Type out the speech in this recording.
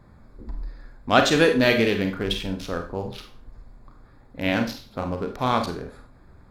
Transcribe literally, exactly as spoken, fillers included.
Much of it negative in Christian circles, and some of it positive.